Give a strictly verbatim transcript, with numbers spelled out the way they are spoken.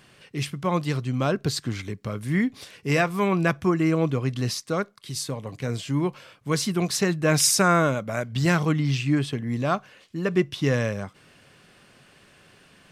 Et je ne peux pas en dire du mal parce que je ne l'ai pas vu. Et avant Napoléon de Ridley Scott, qui sort dans quinze jours, voici donc celle d'un saint ben, bien religieux, celui-là, l'abbé Pierre.